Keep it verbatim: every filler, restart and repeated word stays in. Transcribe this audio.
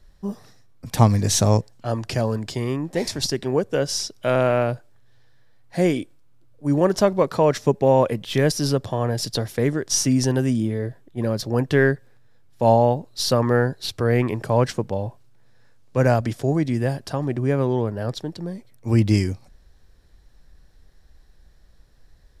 Tommy DeSalt. I'm Kellen King. Thanks for sticking with us. Uh, hey, we want to talk about college football. It just is upon us. It's our favorite season of the year. You know, it's winter, fall, summer, spring, and college football. But uh, before we do that, Tommy, do we have a little announcement to make? We do.